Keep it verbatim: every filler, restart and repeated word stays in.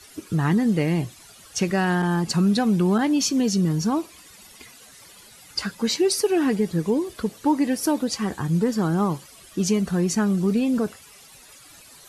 많은데 제가 점점 노안이 심해지면서 자꾸 실수를 하게 되고 돋보기를 써도 잘 안 돼서요. 이젠 더 이상 무리인 것